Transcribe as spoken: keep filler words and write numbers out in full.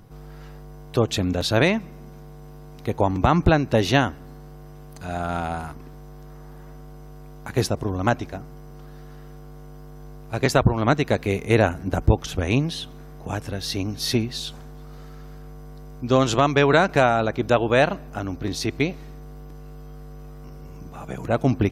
Tots hem de saber que quan vam plantejar eh, aquesta problemàtica, aquesta problemàtica que era de pocs veïns, quatre, cinc, sis, doncs vam veure que l'equip de govern en un principi va veure complicat